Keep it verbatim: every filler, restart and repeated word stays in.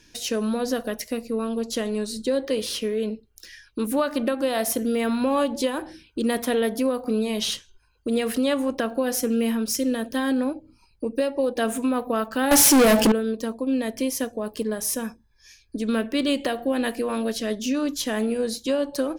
kuchomoza katika kiwango cha nyuzi joto ishirini. Mvua kidogo ya asilimia moja inatarajiwa kunyesha. Unyevunyevu utakuwa asilimia hamsini na tano. Upepo utavuma kwa kasi ya kilomita kumi na tisa kwa kila saa. Jumapili itakuwa na kiwango cha juu cha nyuzi joto